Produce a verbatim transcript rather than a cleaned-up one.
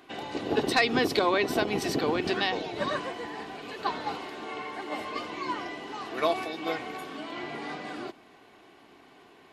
The timer's going, so that means it's going, doesn't it? We're off on the...